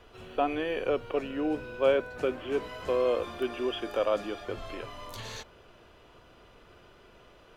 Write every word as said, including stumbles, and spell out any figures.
Tani për ju dhe të gjithë dëgjuesit e radios Elpia.